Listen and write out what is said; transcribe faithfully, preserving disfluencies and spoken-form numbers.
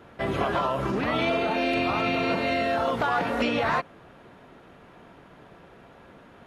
Real